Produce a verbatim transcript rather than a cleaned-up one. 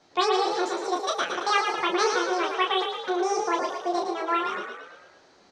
Bringing attention to the system. They fail to support many of the workers and the need for the excluded to know more about.